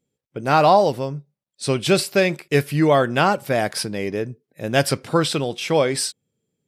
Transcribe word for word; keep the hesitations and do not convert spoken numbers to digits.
but not all of them. So just think, if you are not vaccinated, and that's a personal choice,